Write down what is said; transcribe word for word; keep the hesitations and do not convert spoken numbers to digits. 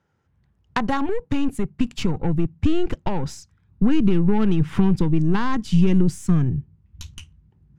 Adamu paints a picture of a pink horse wey dey run in front of a large yellow sun.